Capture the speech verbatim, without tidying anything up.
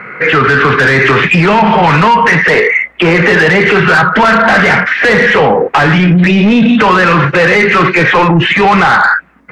de esos derechos. Y ojo, nótese que ese derecho es la puerta de acceso al infinito de los derechos que soluciona